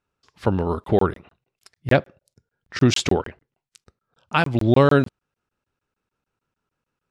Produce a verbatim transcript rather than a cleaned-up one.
from a recording. Yep, true story. I've learned